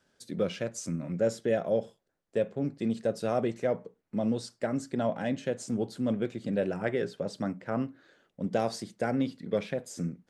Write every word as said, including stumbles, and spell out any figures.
überschätzen. Und das wäre auch der Punkt, den ich dazu habe. Ich glaube, man muss ganz genau einschätzen, wozu man wirklich in der Lage ist, was man kann und darf sich dann nicht überschätzen.